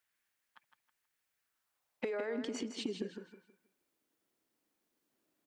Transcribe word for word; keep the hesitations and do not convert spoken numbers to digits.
Pior em que sentido?